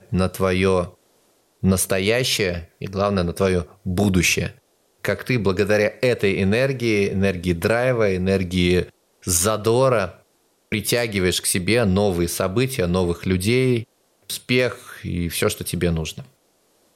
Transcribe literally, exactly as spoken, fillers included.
на твое настоящее и, главное, на твое будущее. Как ты благодаря этой энергии, энергии драйва, энергии задора притягиваешь к себе новые события, новых людей, успех и все, что тебе нужно.